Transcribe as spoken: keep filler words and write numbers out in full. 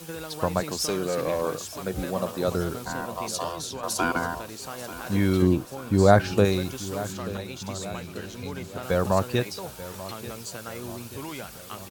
It's from Michael Saylor or maybe one of the other uh, songs. You you actually you actually make money in the bear market.